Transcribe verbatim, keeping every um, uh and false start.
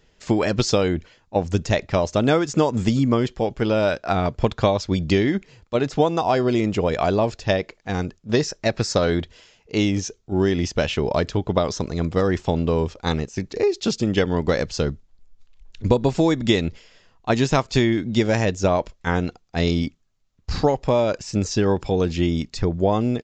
full episode of the TechCast. I know it's not the most popular uh, podcast we do, but it's one that I really enjoy. I love tech, and this episode is really special. I talk about something I'm very fond of, and it's it's just in general a great episode. But before we begin, I just have to give a heads up and a proper, sincere apology to one